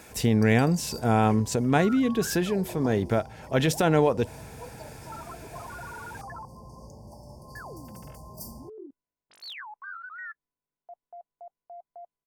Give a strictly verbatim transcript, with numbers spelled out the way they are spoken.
ten rounds. Um, so maybe a decision for me, but I just don't know what the...